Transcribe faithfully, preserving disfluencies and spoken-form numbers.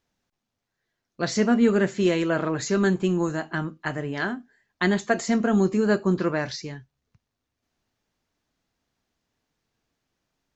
La seva biografia i la relació mantinguda amb Adrià han estat sempre motiu de controvèrsia.